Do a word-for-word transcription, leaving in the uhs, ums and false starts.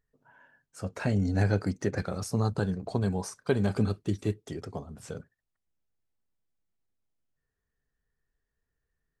そう、タイに長く行ってたから、そのあたりのコネもすっかりなくなっていてっていうところなんですよね。